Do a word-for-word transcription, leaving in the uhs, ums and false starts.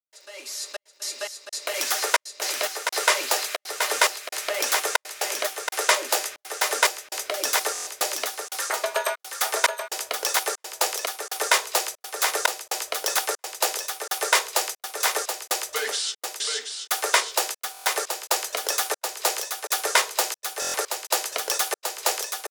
Space. Space. Space. Space.